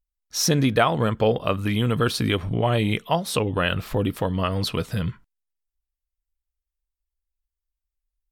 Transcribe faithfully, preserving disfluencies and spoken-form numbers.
Cindy Dalrymple of the University of Hawaii also ran forty-four miles with him.